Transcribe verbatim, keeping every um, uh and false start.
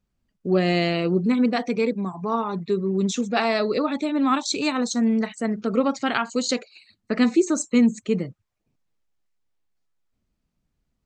و... وبنعمل بقى تجارب مع بعض ونشوف بقى، واوعى تعمل معرفش ايه علشان لحسن التجربة تفرقع في وشك. فكان في سسبنس كده.